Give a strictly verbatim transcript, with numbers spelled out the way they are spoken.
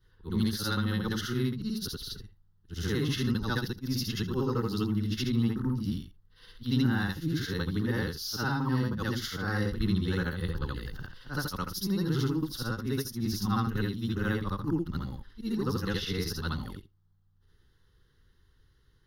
Вместе с самой большой бизнесом женщины платят тысячи долларов за увеличение груди. И на афише появляется самая большая премьера Эпплета. А спортсмены живут в соответствии с мантрой «играй по-крупному» или «возвращайся домой».